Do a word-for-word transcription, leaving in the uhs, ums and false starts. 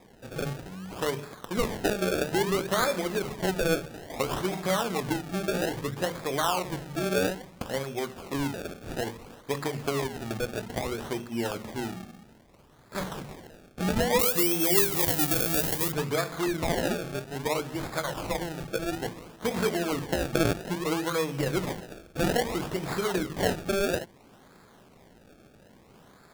So, you know, when the time when it's a sweet time, and the text allows us to do that, and it works through. So, looking forward to the part of O P R two. The most thing, you always want to be doing this introductory knowledge with regards to just kind of stuff, things that will over and over again. The book is considered